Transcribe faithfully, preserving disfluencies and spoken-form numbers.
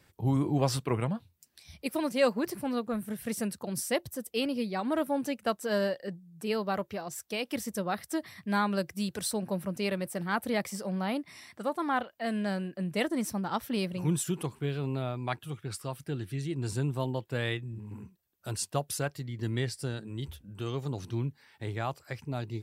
Hoe, hoe was het programma? Ik vond het heel goed. Ik vond het ook een verfrissend concept. Het enige jammere vond ik dat uh, het deel waarop je als kijker zit te wachten, namelijk die persoon confronteren met zijn haatreacties online, dat dat dan maar een, een, een derde is van de aflevering. Goens doet toch weer een, uh, maakt toch weer straffe televisie in de zin van dat hij een stap zet die de meesten niet durven of doen. Hij gaat echt naar die